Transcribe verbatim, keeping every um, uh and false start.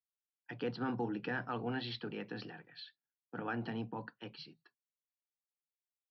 Aquests van publicar algunes historietes llargues, però van tenir poc èxit.